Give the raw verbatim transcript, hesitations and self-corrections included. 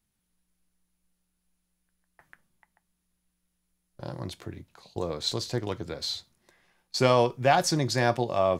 That one's pretty close. Let's take a look at this. So that's an example of